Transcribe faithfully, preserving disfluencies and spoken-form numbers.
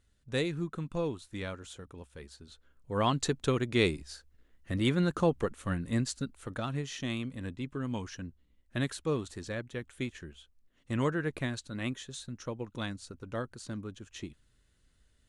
They who composed the outer circle of faces were on tiptoe to gaze, and even the culprit for an instant forgot his shame in a deeper emotion and exposed his abject features, in order to cast an anxious and troubled glance at the dark assemblage of chief.